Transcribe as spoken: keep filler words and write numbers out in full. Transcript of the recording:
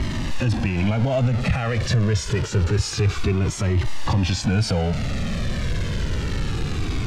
as being? Like, what are the characteristics of this shift in, let's say, consciousness or